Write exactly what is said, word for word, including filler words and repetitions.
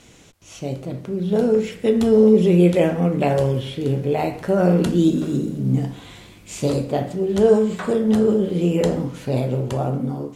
C'est un pouzoche que nous irons là-haut sur la colline. C'est à pouzoche que nous irons faire voir nos